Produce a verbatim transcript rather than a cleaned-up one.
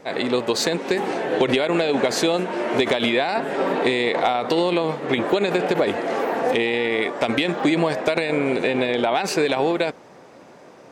Y los docentes por llevar una educación de calidad eh, a todos los rincones de este país. Eh, también pudimos estar en, en el avance de las obras.